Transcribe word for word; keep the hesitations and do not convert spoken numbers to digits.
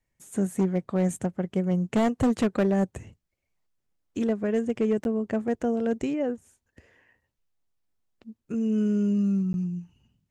Eso sí me cuesta porque me encanta el chocolate. Y lo peor es de que yo tomo café todos los días. Mm,